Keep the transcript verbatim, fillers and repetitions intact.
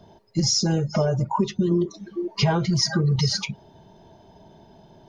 is served by the Quitman County School District.